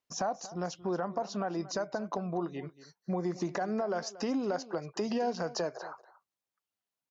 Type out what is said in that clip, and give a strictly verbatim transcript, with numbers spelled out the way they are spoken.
Els avançats les podran personalitzar tant com vulguin, modificant-ne l'estil, les plantilles, etcètera.